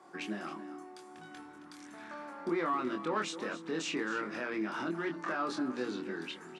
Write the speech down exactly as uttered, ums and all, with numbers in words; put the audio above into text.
now. We are on the doorstep this year of having one hundred thousand visitors.